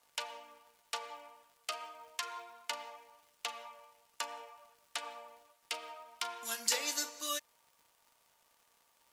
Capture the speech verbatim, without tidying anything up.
One day the boy